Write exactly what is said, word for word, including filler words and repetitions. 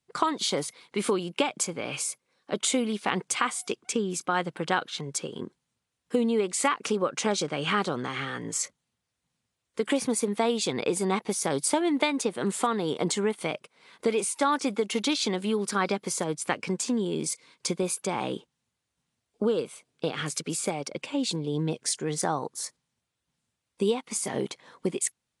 Conscious, before you get to this, a truly fantastic tease by the production team, who knew exactly what treasure they had on their hands. The Christmas Invasion is an episode so inventive and funny and terrific that it started the tradition of Yuletide episodes that continues to this day, with, it has to be said, occasionally mixed results. The episode, with its